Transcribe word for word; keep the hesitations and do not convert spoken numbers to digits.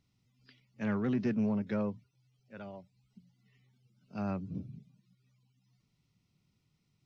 and I really didn't want to go at all. Um,